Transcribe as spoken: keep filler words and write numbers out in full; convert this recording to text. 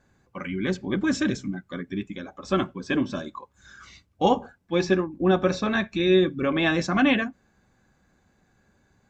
horribles, porque puede ser, es una característica de las personas, puede ser un sádico. O puede ser una persona que bromea de esa manera,